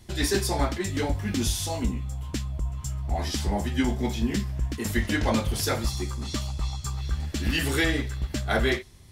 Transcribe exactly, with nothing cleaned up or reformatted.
Des sept cent vingt p durant plus de cent minutes. Enregistrement vidéo continu effectué par notre service technique. Livré avec